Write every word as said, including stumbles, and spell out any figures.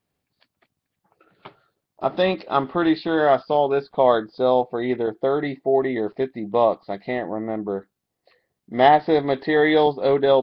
I think, I'm pretty sure I saw this card sell for either thirty, forty, or fifty bucks. I can't remember. Massive Materials, Odell